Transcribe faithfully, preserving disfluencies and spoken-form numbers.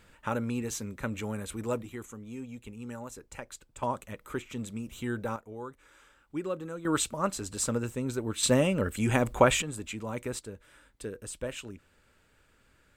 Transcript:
how to meet us and come join us. We'd love to hear from you. You can email us at texttalk at christians meet here dot org. We'd love to know your responses to some of the things that we're saying, or if you have questions that you'd like us to, to especially